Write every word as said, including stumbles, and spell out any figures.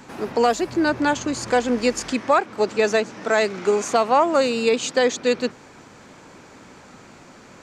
Положительно отношусь, скажем, детский парк. Вот я за этот проект голосовала, и я считаю, что это